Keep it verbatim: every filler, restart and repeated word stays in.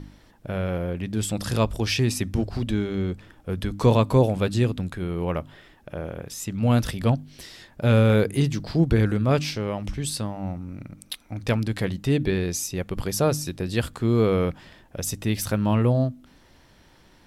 Euh, les deux sont très rapprochés, c'est beaucoup de, de corps à corps, on va dire, donc euh, voilà, euh, c'est moins intriguant. Euh, et du coup, ben, le match, en plus, en, en termes de qualité, ben, c'est à peu près ça, c'est-à-dire que euh, c'était extrêmement long.